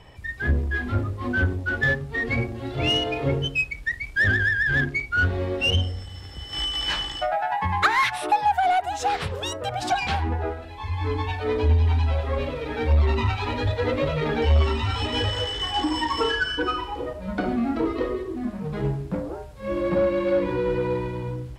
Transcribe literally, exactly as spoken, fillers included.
Ah, le voilà déjà. Vite, dépêchons-nous.